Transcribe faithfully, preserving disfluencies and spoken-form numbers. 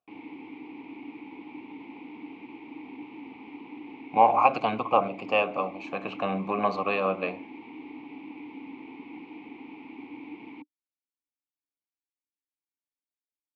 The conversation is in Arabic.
ما هو حد كان بيقرأ من الكتاب أو مش فاكر كان بيقول نظرية ولا إيه.